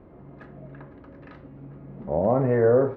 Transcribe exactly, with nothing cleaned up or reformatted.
On here.